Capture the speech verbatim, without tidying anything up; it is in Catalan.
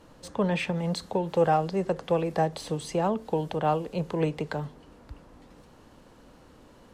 Coneixements culturals i d'actualitat social, cultural i política.